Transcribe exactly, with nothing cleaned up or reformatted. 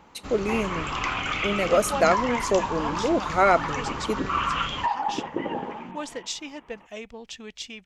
Masculino, o negócio What dava um fogo no rabo. Que... was that she had been able to achieve